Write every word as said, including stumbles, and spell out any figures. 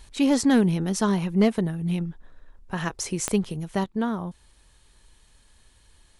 She has known him as I have never known him. Perhaps he's thinking of that now.